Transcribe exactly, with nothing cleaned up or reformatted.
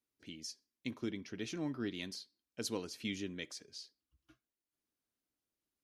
recipes, including traditional ingredients, as well as fusion mixes.